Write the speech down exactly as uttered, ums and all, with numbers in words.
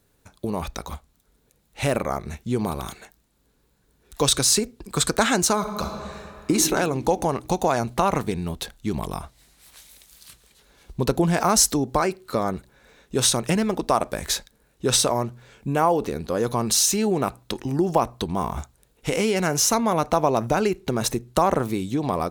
unohtako Herran Jumalanne. Koska, sit, koska tähän saakka Israel on koko, koko ajan tarvinnut Jumalaa. Mutta kun he astuu paikkaan, jossa on enemmän kuin tarpeeksi, jossa on nautintoa, joka on siunattu, luvattu maa, he ei enää samalla tavalla välittömästi tarvii Jumalaa,